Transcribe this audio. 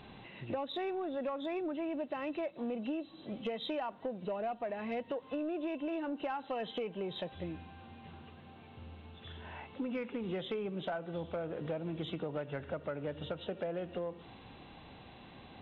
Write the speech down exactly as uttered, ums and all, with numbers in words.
Doctor doctor साहब मुझे ये बताएं कि मिर्गी जैसे आपको दौरा पड़ा है तो इमीडिएटली हम क्या फर्स्ट एड ले सकते हैं? इमीडिएटली जैसे ही मिसाल के तौर पर घर में किसी को अगर झटका पड़ गया तो सबसे पहले तो